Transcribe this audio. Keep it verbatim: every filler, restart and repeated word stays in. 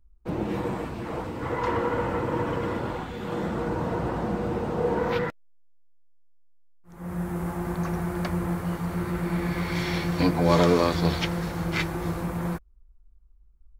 Vamos a guardar el vaso.